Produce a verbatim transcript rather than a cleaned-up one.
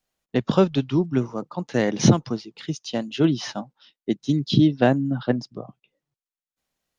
L'épreuve de double voit quant à elle s'imposer Christiane Jolissaint et Dinky Van Rensburg.